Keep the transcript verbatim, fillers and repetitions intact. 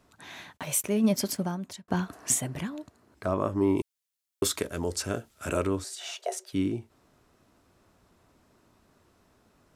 A jestli je něco, co vám třeba sebral? Dává mi obrovské emoce, radost, štěstí.